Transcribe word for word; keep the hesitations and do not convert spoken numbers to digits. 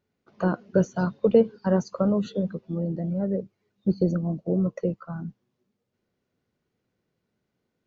ata gasakure araswa n'ushinzwe kumurinda ntihabe ukurikiza ngo nguwo umutekano